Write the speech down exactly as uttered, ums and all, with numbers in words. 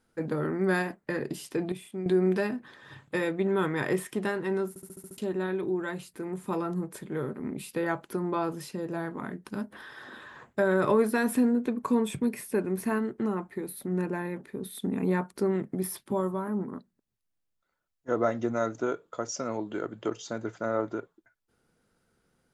Ediyorum ve e, işte düşündüğümde e, bilmiyorum ya eskiden en az şeylerle uğraştığımı falan hatırlıyorum. İşte yaptığım bazı şeyler vardı. E, o yüzden seninle de bir konuşmak istedim. Sen ne yapıyorsun? Neler yapıyorsun? Yani yaptığın bir spor var mı? Ya ben genelde kaç sene oldu ya? Bir dört senedir falan herhalde